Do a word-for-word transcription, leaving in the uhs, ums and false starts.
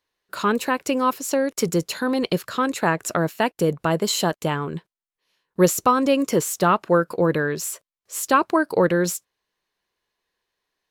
Contracting officer to determine if contracts are affected by the shutdown. Responding to stop work orders. Stop work orders